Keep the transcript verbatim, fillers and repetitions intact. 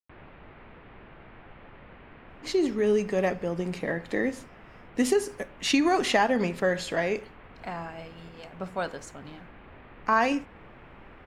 She's really good at building characters. This is, she wrote Shatter Me first, right? Uh, yeah, before this one, yeah. I